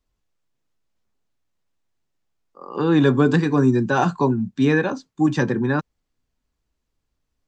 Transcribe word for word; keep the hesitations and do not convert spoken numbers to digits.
Uy, lo peor es que cuando intentabas con piedras, pucha, terminabas.